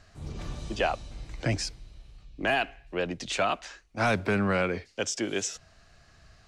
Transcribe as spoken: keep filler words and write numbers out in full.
Good job. Thanks. Matt, ready to chop? I've been ready. Let's do this.